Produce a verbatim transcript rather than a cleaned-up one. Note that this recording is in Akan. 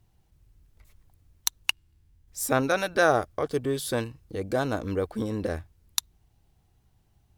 Sanda no da a ɔtɔ do esuon yɛ Ghana mbrakonyin da.